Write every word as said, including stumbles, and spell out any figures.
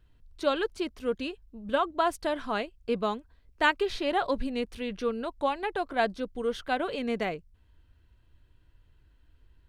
চলচ্চিত্রটি ব্লকবাস্টার হয় এবং তাঁকে সেরা অভিনেত্রীর জন্য কর্ণাটক রাজ্য পুরস্কারও এনে দেয়।